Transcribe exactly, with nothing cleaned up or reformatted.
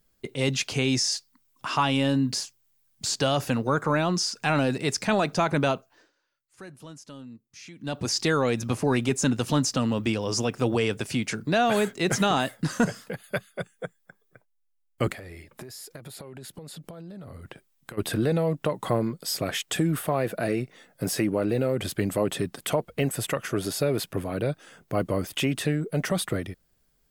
edge case, high-end stuff and workarounds. I don't know. It's kind of like talking about Fred Flintstone shooting up with steroids before he gets into the Flintstone mobile is like the way of the future. No, it, it's not. Okay, this episode is sponsored by Linode. Go to linode.com slash 25A and see why Linode has been voted the top infrastructure as a service provider by both G two and TrustRadius.